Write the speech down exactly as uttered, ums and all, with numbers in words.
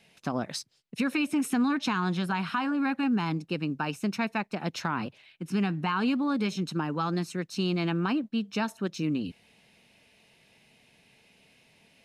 Fillers. If you're facing similar challenges, I highly recommend giving Bison Trifecta a try. It's been a valuable addition to my wellness routine, and it might be just what you need.